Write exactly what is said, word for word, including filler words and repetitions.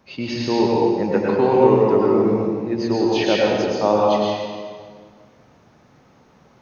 He saw in the corner of the room his old shepherd's pouch.